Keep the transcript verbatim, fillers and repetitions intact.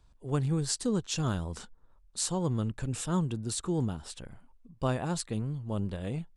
When he was still a child, Solomon confounded the schoolmaster by asking one day,